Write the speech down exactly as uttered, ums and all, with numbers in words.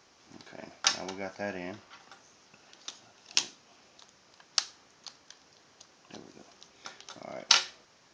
Okay, now we got that in. There we go. Alright.